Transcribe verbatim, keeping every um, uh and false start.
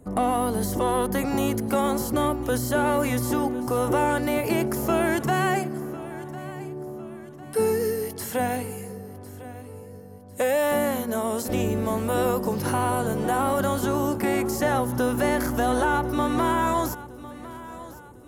Alles wat ik niet kan snappen, zou je zoeken wanneer ik verdwijn. Buurtvrij. En als niemand me komt halen, nou dan zoek ik zelf de weg wel, laat me maar ons